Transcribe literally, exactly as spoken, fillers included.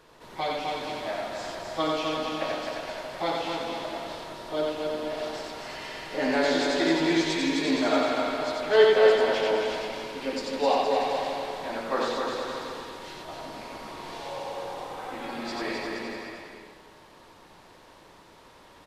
Punch on the pass. Punch on the pass. Punch on the pass. Punch on the pass. And that's just getting used to using uh, this very fast threshold against the block. And of course, of course, um, you can easily